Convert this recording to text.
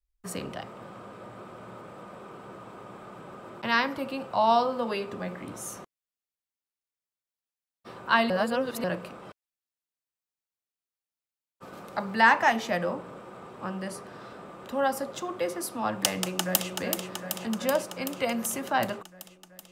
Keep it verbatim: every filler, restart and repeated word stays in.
at the same time. And I am taking all the way to my crease. Eyeliner ज़रूर उसने रखे. A black eyeshadow on this थोड़ा सा छोटे से small blending brush पे and just intensify the